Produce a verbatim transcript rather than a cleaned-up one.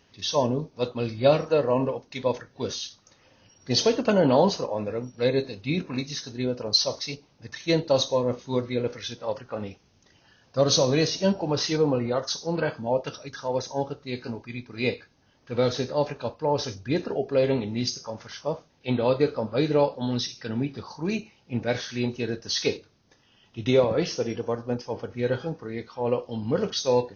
Tusano, wat miljarde rande op Cuba verkoos. Ten spyte van 'n naamsverandering bly dit 'n duur polities gedrewe transaksie met geen tasbare voordele vir Suid-Afrika nie. Daar is alreeds een komma sewe miljard se onregmatige uitgawes aangeteken op hierdie projek, terwyl Suid-Afrika plaaslik beter opleiding en dienste kan verskaf en daardeur kan bydra om ons ekonomie te groei en werksgeleenthede te skep. Die D A huis dat die Departement van Verdediging projek Gale onmiddellik staak